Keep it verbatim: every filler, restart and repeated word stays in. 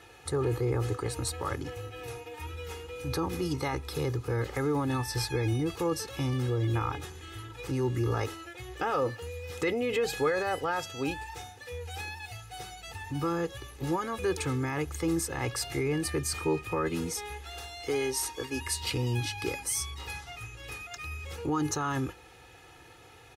till the day of the Christmas party. Don't be that kid where everyone else is wearing new clothes and you're not. You'll be like, "Oh, didn't you just wear that last week?" But one of the traumatic things I experienced with school parties is the exchange gifts. One time,